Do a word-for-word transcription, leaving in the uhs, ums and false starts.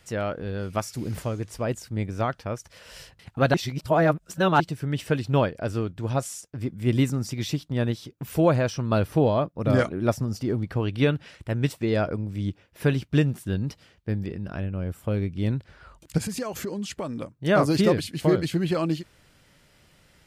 ja, äh, was du in Folge zwei zu mir gesagt hast. Aber das ist eine Geschichte für mich völlig neu. Also du hast, wir, wir lesen uns die Geschichten ja nicht vorher schon mal vor oder ja. lassen uns die irgendwie korrigieren, damit wir ja irgendwie völlig blind sind, wenn wir in eine neue Folge gehen. Das ist ja auch für uns spannender. Ja, also ich glaube, ich, ich, will, ich will mich ja auch nicht